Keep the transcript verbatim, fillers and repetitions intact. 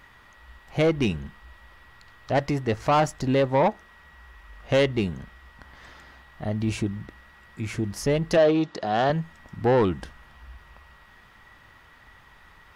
heading. That is the first level heading, and you should you should center it and bold.